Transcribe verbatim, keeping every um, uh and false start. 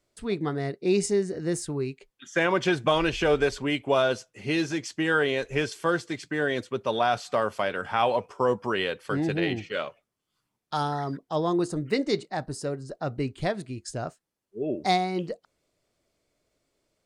This week, my man, aces this week. Sandwich's bonus show this week was his experience, his first experience with The Last Starfighter. How appropriate for mm-hmm. today's show. Um, along with some vintage episodes of Big Kev's Geek stuff. Ooh. And